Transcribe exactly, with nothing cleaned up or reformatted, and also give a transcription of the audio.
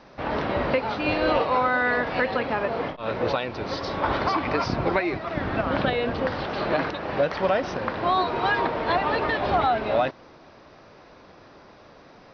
Fix you or hurts like heaven? Uh, the scientist. Scientist. What about you? The scientist. Yeah, that's what I said. Well, what? I like that song. Well, I